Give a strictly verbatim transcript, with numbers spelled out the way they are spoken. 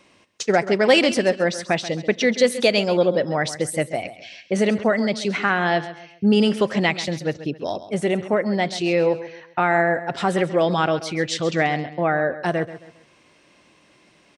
directly related to the first question, but you're just getting a little bit more specific. Is it important that you have meaningful connections with people? Is it important that you are a positive role model to your children or other